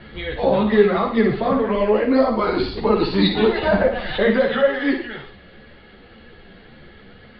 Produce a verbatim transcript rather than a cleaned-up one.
Here oh, I'm getting, I'm getting fondled on right now by the, by the seat. Look at that. Ain't that crazy?